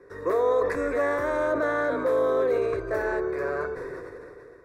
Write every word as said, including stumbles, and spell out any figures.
僕が守りたかった